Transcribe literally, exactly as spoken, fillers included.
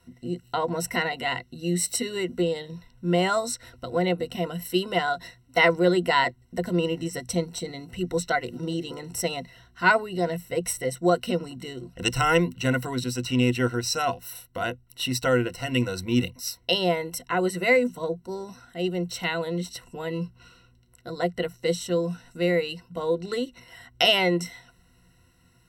you almost kind of got used to it being males, but when it became a female, that really got the community's attention, and people started meeting and saying, how are we going to fix this? What can we do? At the time, Jennifer was just a teenager herself, but she started attending those meetings. And I was very vocal. I even challenged one elected official very boldly. And